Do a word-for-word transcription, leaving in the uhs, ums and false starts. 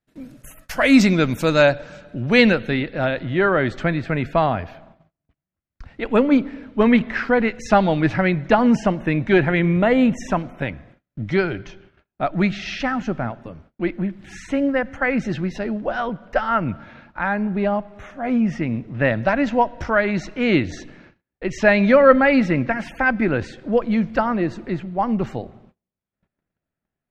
praising them for their win at the uh, Euros twenty twenty-five. Yet when we, when we credit someone with having done something good, having made something good, uh, we shout about them. We, we sing their praises. We say, well done. And we are praising them. That is what praise is. It's saying, you're amazing. That's fabulous. What you've done is, is wonderful.